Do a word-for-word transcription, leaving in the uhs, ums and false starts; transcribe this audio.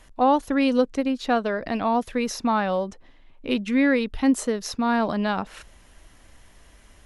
All three looked at each other, and all three smiled, a dreary, pensive smile enough.